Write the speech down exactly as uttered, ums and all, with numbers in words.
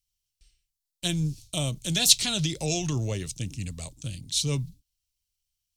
And uh, and that's kind of the older way of thinking about things. So